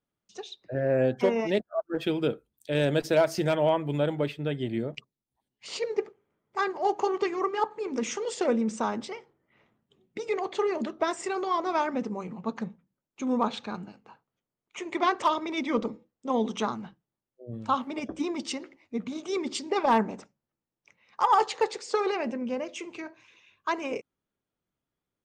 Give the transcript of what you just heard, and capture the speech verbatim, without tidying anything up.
Ee, çok ee, net anlaşıldı. Ee, mesela Sinan Oğan bunların başında geliyor. Şimdi ben o konuda yorum yapmayayım da şunu söyleyeyim sadece. Bir gün oturuyorduk. Ben Sinan Oğan'a vermedim oyumu. Bakın. Cumhurbaşkanlığında. Çünkü ben tahmin ediyordum ne olacağını. Hmm. Tahmin ettiğim için ve bildiğim için de vermedim. Ama açık açık söylemedim gene. Çünkü hani